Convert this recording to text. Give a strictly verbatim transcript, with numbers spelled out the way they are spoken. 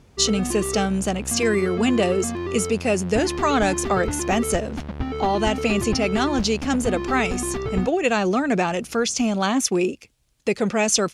Conditioning systems and exterior windows is because those products are expensive. All that fancy technology comes at a price, and boy did I learn about it firsthand last week. The compressor